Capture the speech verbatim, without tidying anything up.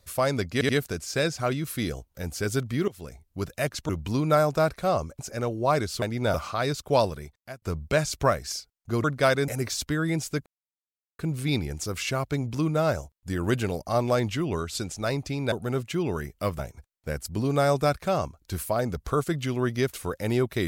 Find the gift that says how you feel and says it beautifully with expert Blue Nile dot com and a wide assortment of the highest quality at the best price. Go to guidance and experience the convenience of shopping Blue Nile, the original online jeweler since nineteen ninety-nine of jewelry of nine. That's Blue Nile dot com to find the perfect jewelry gift for any occasion.